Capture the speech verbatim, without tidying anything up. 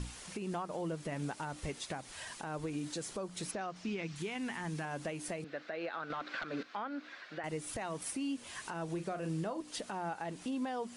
not all of them are pitched up. Uh, we just spoke to Cell C again, and uh, they saying that they are not coming on. That is Cell C. Uh, we got a note, uh, an email